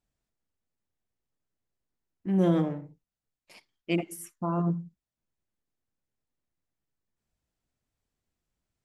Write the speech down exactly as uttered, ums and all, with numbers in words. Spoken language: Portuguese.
Não. Eles falam.